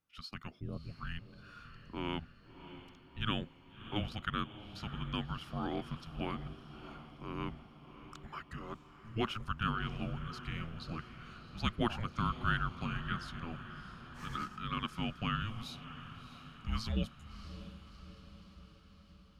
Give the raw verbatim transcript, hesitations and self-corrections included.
just like a whole read. Um, you know, I was looking at some of the numbers for our offensive linemen. Um, oh my God, watching Verdarian Lowe in this game was like, it was like watching a third grader playing against, you know, an, an N F L player. It was, it was the most